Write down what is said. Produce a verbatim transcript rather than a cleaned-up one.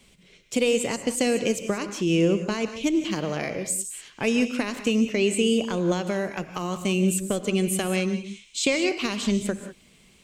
Today's episode is brought to you by Pin Peddlers. Are you crafting crazy, a lover of all things quilting and sewing? Share your passion for